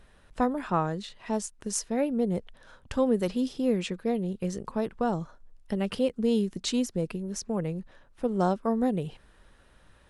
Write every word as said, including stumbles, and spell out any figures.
Farmer Hodge has this very minute told me that he hears your granny isn't quite well, and I can't leave the cheese-making this morning for love or money."